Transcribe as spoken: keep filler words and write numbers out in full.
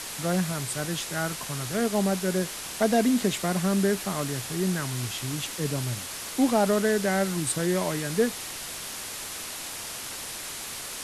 همراه همسرش در کانادا اقامت داره و در این کشور هم به فعالیت‌های نمایشیش ادامه میده. او قراره در روزهای آینده